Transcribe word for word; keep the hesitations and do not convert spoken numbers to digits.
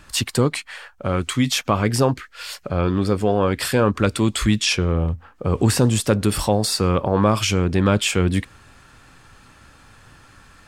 TikTok, euh, Twitch par exemple. Euh, nous avons euh, créé un plateau Twitch euh, euh, au sein du Stade de France euh, en marge des matchs euh, du